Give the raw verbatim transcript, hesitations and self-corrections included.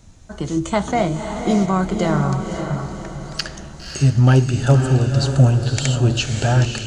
Market and Cafe, Embarcadero. It might be helpful at this point to switch back